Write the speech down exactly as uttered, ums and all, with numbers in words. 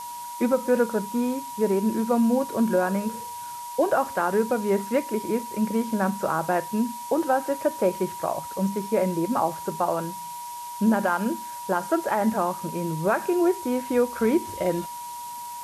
über Bürokratie, wir reden über Mut und Learnings und auch darüber, wie es wirklich ist, in Griechenland zu arbeiten und was es tatsächlich braucht, um sich hier ein Leben aufzubauen. Na dann, lasst uns eintauchen in Working with C F U Crete and